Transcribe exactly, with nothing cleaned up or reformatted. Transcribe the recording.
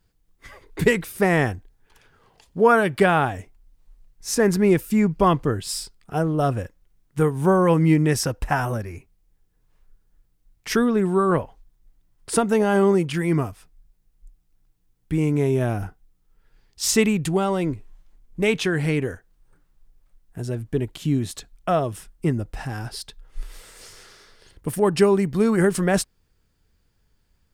Big fan. What a guy. Sends me a few bumpers. I love it. The rural municipality. Truly rural. Something I only dream of. Being a uh, city-dwelling nature hater, as I've been accused of in the past. Before Jolie Blue, we heard from S.